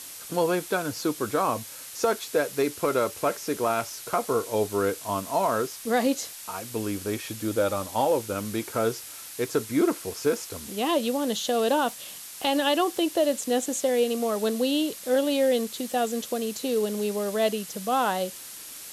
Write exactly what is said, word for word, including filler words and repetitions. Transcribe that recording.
Well, they've done a super job, such that they put a plexiglass cover over it on ours. Right. I believe they should do that on all of them because it's a beautiful system. Yeah, you want to show it off. And I don't think that it's necessary anymore. When we, earlier in two thousand twenty-two, when we were ready to buy,